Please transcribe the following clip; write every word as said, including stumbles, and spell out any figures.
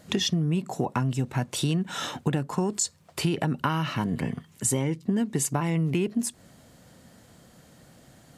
optischen Mikroangiopathien oder kurz T M A handeln. Seltene, bisweilen lebens